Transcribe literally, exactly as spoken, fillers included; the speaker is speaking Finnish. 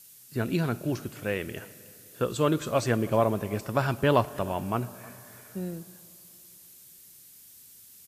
Siinä on ihana kuusikymmentä freimiä. Se, se on yksi asia, mikä varmaan tekee sitä vähän pelattavamman. Hmm.